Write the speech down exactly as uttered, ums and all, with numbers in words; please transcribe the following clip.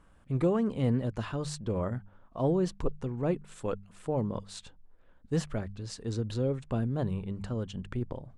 In going in at the house door, always put the right foot foremost. This practice is observed by many intelligent people.